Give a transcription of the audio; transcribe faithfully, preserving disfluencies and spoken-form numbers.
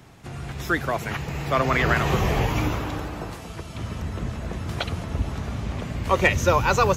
street crossing, so I don't want to get ran over. Okay, so as I was